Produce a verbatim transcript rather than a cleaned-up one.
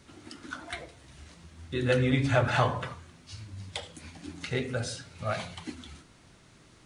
then you need to have help. Okay, that's right.